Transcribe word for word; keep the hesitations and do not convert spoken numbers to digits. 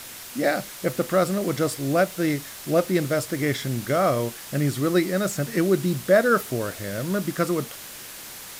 Yeah, if the president would just let the let the investigation go and he's really innocent, it would be better for him because it would